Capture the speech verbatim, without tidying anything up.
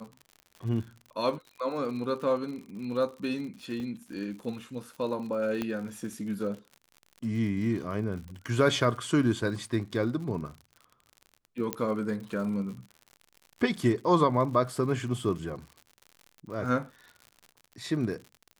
Abi ama Murat abinin, Murat Bey'in şeyin e, konuşması falan bayağı iyi yani, sesi güzel. İyi iyi aynen. Güzel şarkı söylüyor. Sen hiç denk geldin mi ona? Yok abi, denk gelmedim. Peki o zaman bak sana şunu soracağım. Bak Aha. şimdi